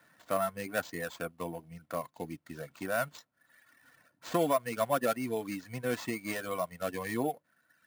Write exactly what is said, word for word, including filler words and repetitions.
talán még veszélyesebb dolog, mint a kovid tizenkilenc. Szó van még a magyar ivóvíz minőségéről, ami nagyon jó.